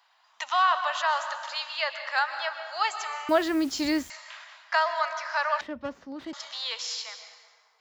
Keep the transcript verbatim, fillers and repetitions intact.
Два, пожалуйста, привет, ко мне в гости. Мы можем и через колонки хорошие послушать вещи.